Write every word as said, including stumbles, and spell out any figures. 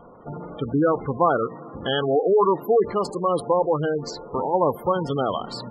to be our provider, and will order fully customized bobbleheads for all our friends and allies.